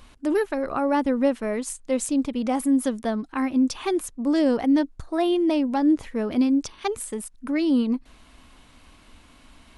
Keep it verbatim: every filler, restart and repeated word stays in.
The river, or rather rivers, there seem to be dozens of them, are intense blue, and the plain they run through in intensest green.